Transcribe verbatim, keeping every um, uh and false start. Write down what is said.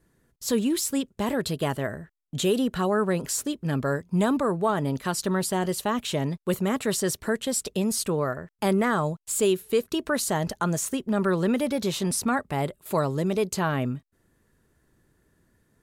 so you sleep better together. J D Power ranks Sleep Number number one in customer satisfaction with mattresses purchased in-store. And now, save fifty percent on the Sleep Number Limited Edition Smart Bed for a limited time.